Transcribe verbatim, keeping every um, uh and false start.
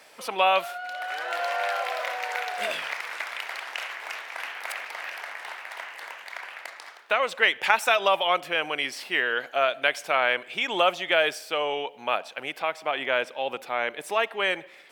Some love. That was great. Pass that love on to him when he's here uh, next time. He loves you guys so much. I mean, he talks about you guys all the time. It's like when